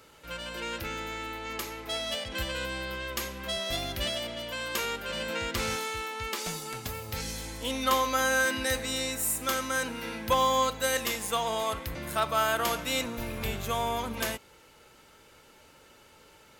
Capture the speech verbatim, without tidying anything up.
این نامه نویس من با دلیزار خبر دین می جانه